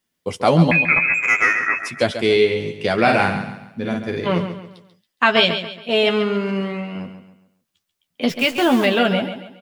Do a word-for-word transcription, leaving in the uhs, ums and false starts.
Costaba un montón chicas que, que hablaran delante de ellos. A ver, eh, es que este era un melón, ¿eh?